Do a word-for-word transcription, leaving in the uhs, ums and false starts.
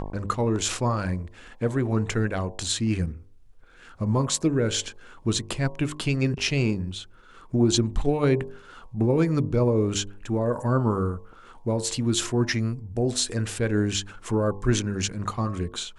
and colors flying, everyone turned out to see him. Amongst the rest was a captive king in chains, who was employed blowing the bellows to our armorer whilst he was forging bolts and fetters for our prisoners and convicts.